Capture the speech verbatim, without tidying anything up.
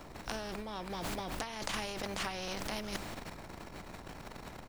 เออหมอหมอหมอแปลไทยเป็นไทยได้ไหม